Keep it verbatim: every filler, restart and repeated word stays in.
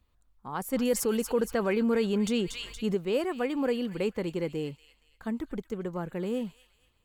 ஆசிரியர் சொல்லிக் கொடுத்த வழிமுறையின்றி இது வேற வழிமுறையில் விடை தருகிறதே, கண்டுபிடித்து விடுவார்களே.